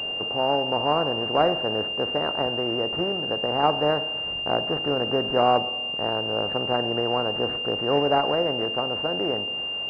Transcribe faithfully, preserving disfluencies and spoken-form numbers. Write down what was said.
Paul Mahon and his wife and, his, the, and the uh, team that they have there, uh, just doing a good job. And uh, sometime you may want to just, if you're over that way and it's on a Sunday and